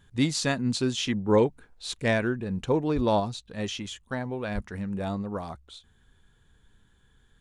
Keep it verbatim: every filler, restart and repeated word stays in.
These sentences she broke, scattered, and totally lost as she scrambled after him down the rocks.